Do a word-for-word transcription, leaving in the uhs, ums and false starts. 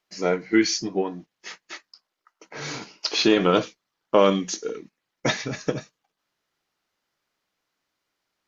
seinem höchsten Hohn schäme. Und